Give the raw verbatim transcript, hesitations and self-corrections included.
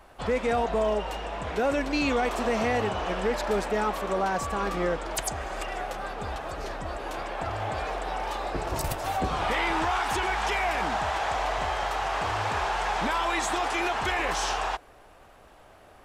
Big elbow, another knee right to the head, and, and Rich goes down for the last time here. He rocks him again. Now he's looking to finish.